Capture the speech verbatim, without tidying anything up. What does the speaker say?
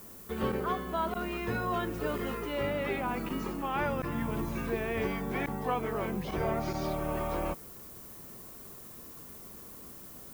I'll follow you until the day I can smile at you and say, Big Brother, I'm just